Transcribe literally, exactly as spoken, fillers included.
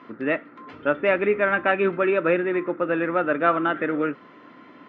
ಗೊತ್ತಿದೆ. ರಸ್ತೆ ಅಗಲೀಕರಣಕ್ಕಾಗಿ ಹುಬ್ಬಳ್ಳಿಯ ಭೈರದೇವಿ ಕೊಪ್ಪದಲ್ಲಿರುವ ದರ್ಗಾವನ್ನು ತೆರವುಗೊಳಿಸಿ